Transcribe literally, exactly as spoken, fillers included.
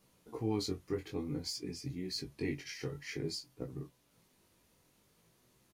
The cause of brittleness is the use of data structures that re